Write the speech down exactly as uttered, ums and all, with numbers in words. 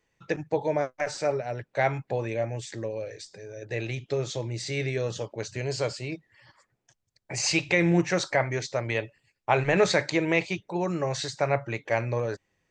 un poco más al, al campo, digámoslo, este, de delitos, homicidios o cuestiones así, sí que hay muchos cambios también. Al menos aquí en México no se están aplicando